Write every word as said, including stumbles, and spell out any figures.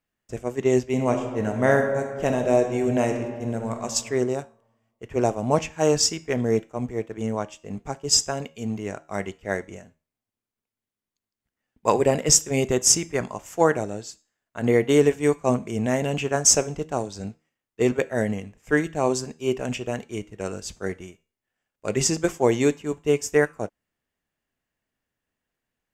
So if a video is being watched in America, Canada, the United Kingdom or Australia, it will have a much higher C P M rate compared to being watched in Pakistan, India or the Caribbean. But with an estimated C P M of four dollars and their daily view count being nine hundred seventy thousand, they'll be earning three thousand eight hundred eighty dollars per day. But this is before YouTube takes their cut.